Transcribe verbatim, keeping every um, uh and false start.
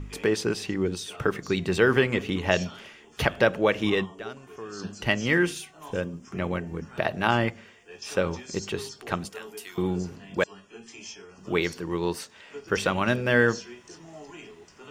basis, he was perfectly deserving. If he had kept up what he had done for ten years, then no one would bat an eye. So it just comes down to whether waive the rules for someone. And there